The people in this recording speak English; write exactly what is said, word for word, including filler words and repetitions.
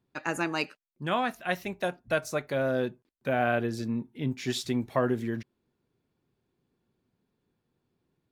as I'm like, no, I, th- I think that that's like a, that is an interesting part of your